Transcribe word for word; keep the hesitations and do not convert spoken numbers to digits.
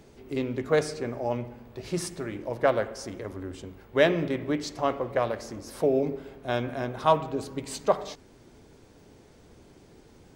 in the question on the history of galaxy evolution. When did which type of galaxies form, and, and how did this big structure